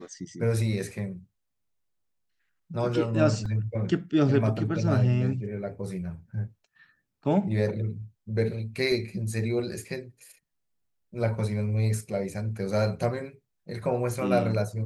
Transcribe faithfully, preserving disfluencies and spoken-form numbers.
Sí, sí. Pero sí, es que no, ¿Y yo qué, no, yo os- siento qué, o que sea, mata qué el tema de, de, personaje? de la cocina. Y ¿Cómo? ver, ver que, que en serio es que la cocina es muy esclavizante. O sea, también el cómo muestran la Sí. relación